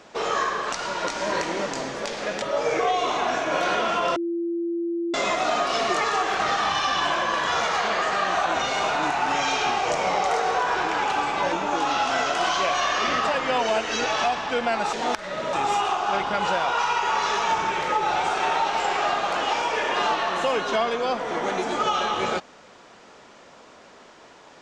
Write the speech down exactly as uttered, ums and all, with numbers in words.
I'll do a man of when it comes out. Sorry, Charlie, what?